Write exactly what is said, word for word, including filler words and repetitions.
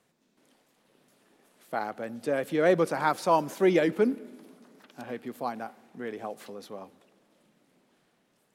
Fab. And uh, if you're able to have Psalm three open, I hope you'll find that really helpful as well.